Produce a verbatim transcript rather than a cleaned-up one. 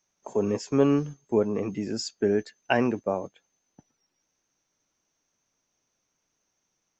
Chronismen wurden in dieses Bild eingebaut.